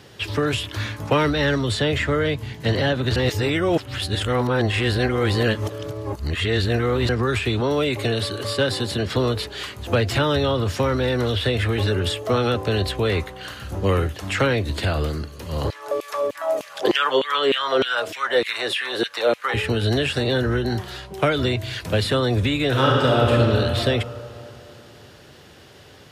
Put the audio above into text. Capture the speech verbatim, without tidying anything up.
First farm animal sanctuary and advocacy. This girl of mine, she has Indroids in it. She has Indroids anniversary. One way you can assess its influence is by tallying all the farm animal sanctuaries that have sprung up in its wake, or trying to tell them all. A notable early element of that four-decade history is that the operation was initially underwritten partly by selling vegan hot dogs from the sanctuary.